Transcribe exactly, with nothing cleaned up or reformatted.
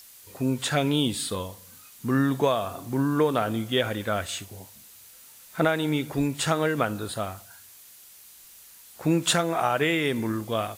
궁창이 있어 물과 물로 나뉘게 하리라 하시고, 하나님이 궁창을 만드사 궁창 아래의 물과